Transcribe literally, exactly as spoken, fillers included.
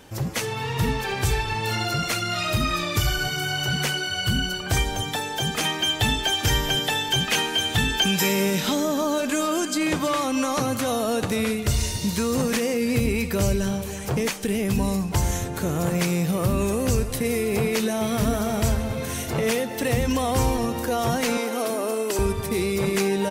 देहरु जीवन जदि दूरे गला ए प्रेम काई होथिला ए प्रेम काई होथिला।